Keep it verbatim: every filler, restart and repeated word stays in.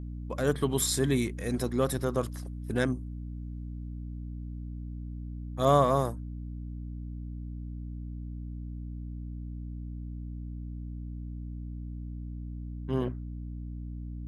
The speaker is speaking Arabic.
وقالت له بص لي انت دلوقتي تقدر تنام. اه اه. مم.